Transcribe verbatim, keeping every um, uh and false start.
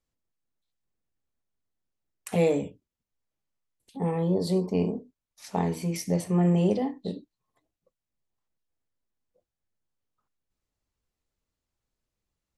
É, aí a gente faz isso dessa maneira.